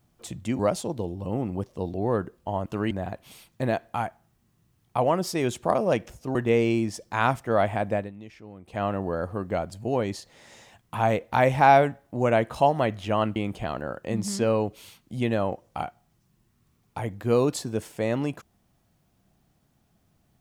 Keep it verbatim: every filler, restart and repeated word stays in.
to do, wrestled alone with the Lord on three that. And I, I, I want to say it was probably like three days after I had that initial encounter where I heard God's voice, I I had what I call my John B encounter. And mm-hmm. so, you know, I, I go to the family